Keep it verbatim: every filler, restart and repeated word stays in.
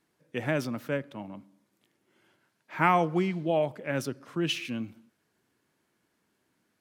It has an effect on them. How we walk as a Christian